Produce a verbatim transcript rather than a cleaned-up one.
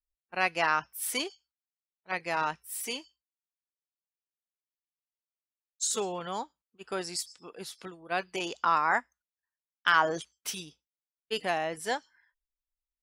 ragazzi, ragazzi, sono, because it's, it's plural, they are alti, because